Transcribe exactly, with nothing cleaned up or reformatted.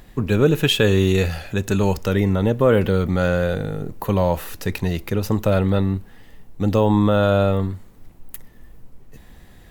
Och det är väl i för sig lite låtar innan jag började med collage-tekniker och sånt där, men, men de...